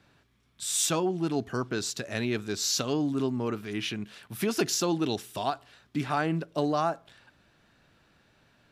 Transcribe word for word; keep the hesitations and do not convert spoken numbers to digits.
so little purpose to any of this, so little motivation. It feels like so little thought behind a lot.